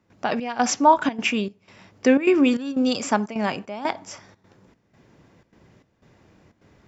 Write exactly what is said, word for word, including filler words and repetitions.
But we are a small country. Do we really need something like that